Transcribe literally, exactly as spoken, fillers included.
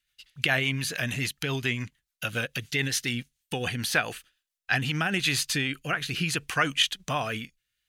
games and his building of a, a dynasty for himself. And he manages to, or actually he's approached by